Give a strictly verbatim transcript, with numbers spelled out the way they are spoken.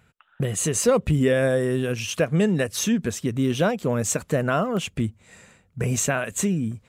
Ben c'est ça, puis euh, je termine là-dessus, parce qu'il y a des gens qui ont un certain âge, puis ben ça, tu sais,